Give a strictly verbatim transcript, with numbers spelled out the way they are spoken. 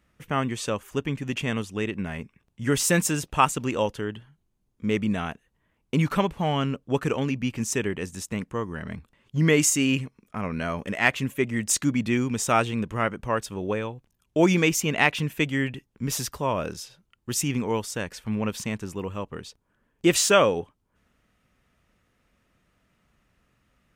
Found yourself flipping through the channels late at night, your senses possibly altered, maybe not, and you come upon what could only be considered as distinct programming. You may see, I don't know, an action-figured Scooby-Doo massaging the private parts of a whale, or you may see an action-figured Missus Claus receiving oral sex from one of Santa's little helpers. If so,